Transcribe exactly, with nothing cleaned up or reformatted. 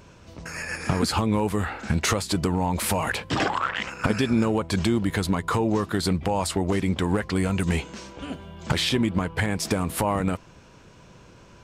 I was hungover and trusted the wrong fart. I didn't know what to do because my co-workers and boss were waiting directly under me. I shimmied my pants down far enough